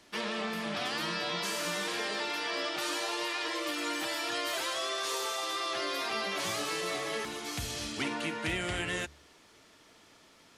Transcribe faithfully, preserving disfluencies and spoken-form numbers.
We keep hearing it.